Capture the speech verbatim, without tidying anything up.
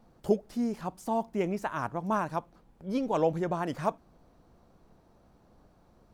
ทุกที่ครับซอกเตียงนี่สะอาดมากๆครับยิ่งกว่าโรงพยาบาลอีกครับ